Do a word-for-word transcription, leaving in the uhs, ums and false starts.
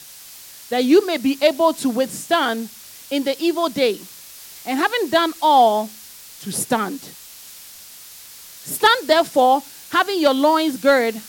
that you may be able to withstand in the evil day, and having done all, to stand. Stand therefore, having your loins girded